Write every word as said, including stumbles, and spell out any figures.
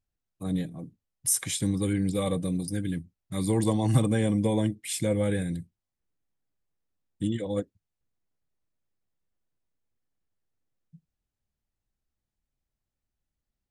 Hani sıkıştığımızda birbirimizi aradığımız ne bileyim. Ya zor zamanlarda yanımda olan kişiler var yani. İyi o.